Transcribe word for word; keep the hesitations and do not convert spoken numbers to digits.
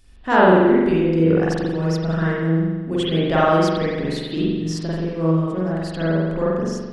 How would it be, Dave asked a voice behind them, which made Dolly spring to his feet and Stuffy roll over like a startled porpoise.